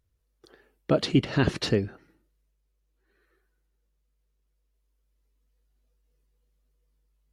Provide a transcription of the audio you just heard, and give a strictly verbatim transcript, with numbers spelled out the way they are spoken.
But he'd have to.